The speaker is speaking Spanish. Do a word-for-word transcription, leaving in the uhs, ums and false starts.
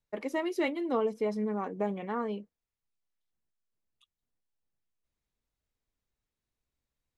Porque sea mi sueño, no le estoy haciendo na- daño a nadie.